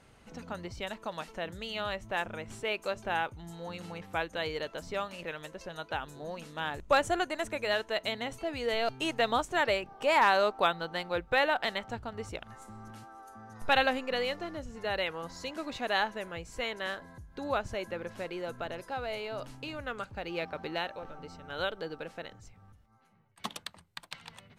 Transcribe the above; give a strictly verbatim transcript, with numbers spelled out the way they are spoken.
estas condiciones como estar mío, está reseco, está muy muy falta de hidratación y realmente se nota muy mal. Pues solo tienes que quedarte en este video y te mostraré qué hago cuando tengo el pelo en estas condiciones. Para los ingredientes necesitaremos cinco cucharadas de maicena, tu aceite preferido para el cabello y una mascarilla capilar o acondicionador de tu preferencia.